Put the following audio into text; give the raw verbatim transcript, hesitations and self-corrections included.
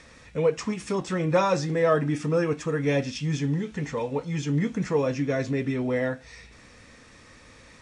And what tweet filtering does, you may already be familiar with Twitter Gadget's user mute control. What user mute control, as you guys may be aware,